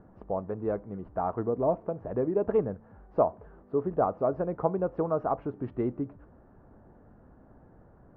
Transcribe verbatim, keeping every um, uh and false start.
spawnt. Wenn der nämlich darüber läuft, dann seid ihr wieder drinnen. So, so viel dazu. Also eine Kombination aus Abschuss bestätigt.